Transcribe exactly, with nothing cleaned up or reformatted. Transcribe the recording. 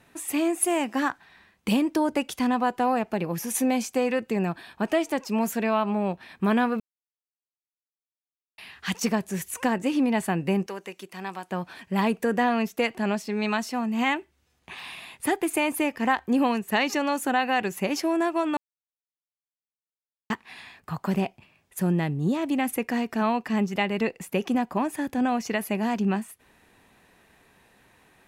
先生が伝統的七夕をやっぱりおすすめしているっていうのは、私たちもそれはもう学ぶ。はちがつふつか、ぜひ皆さん伝統的七夕をライトダウンして楽しみましょうね。さて先生から日本最初の空がある清少納言のここでそんな雅な世界観を感じられる素敵なコンサートのお知らせがあります。